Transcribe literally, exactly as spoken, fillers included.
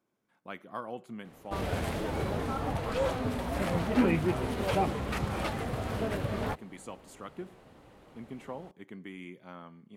Like our ultimate fallback can be self-destructive in control. It can be, um, you